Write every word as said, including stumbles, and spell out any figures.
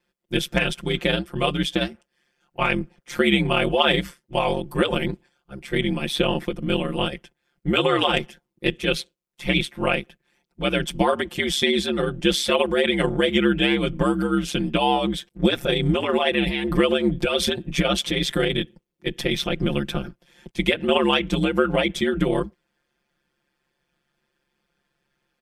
this past weekend for Mother's Day. I'm treating my wife while grilling. I'm treating myself with a Miller Lite. Miller Lite, it just tastes right. Whether it's barbecue season or just celebrating a regular day with burgers and dogs, with a Miller Lite in hand, grilling doesn't just taste great. It, it tastes like Miller time. To get Miller Lite delivered right to your door,